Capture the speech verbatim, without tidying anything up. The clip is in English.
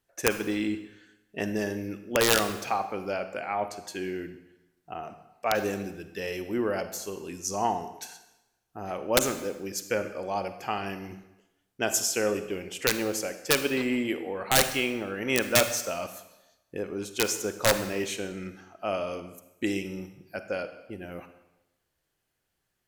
activity, and then layer on top of that the altitude. Uh, by the end of the day, we were absolutely zonked. Uh, it wasn't that we spent a lot of time necessarily doing strenuous activity or hiking or any of that stuff. It was just the culmination of being at that, you know,